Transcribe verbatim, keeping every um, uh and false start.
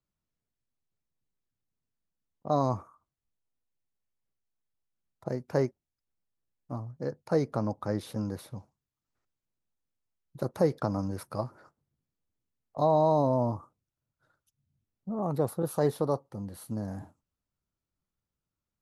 ああ、大、大、あ、え、大化の改新でしょ。じゃあ大化なんですか？ああ、ああ、じゃあそれ最初だったんですね。